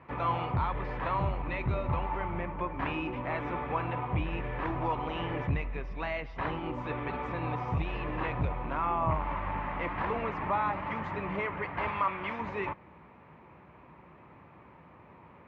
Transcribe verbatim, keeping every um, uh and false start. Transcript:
I was stoned, nigga, don't remember me as a wannabe New Orleans nigga slash lean sipping Tennessee nigga. No, influenced by Houston, hear it in my music.